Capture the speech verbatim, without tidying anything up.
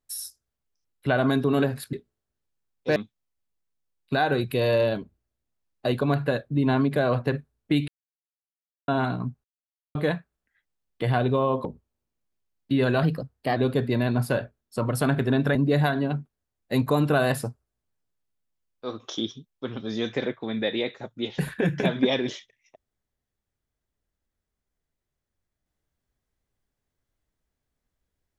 Claramente uno les explica. Pero, Em, claro, y que hay como esta dinámica o este pique que es algo como ideológico, que es algo que tienen, no sé, son personas que tienen treinta diez años en contra de eso. ok, bueno, pues yo te recomendaría cambiar, cambiar el-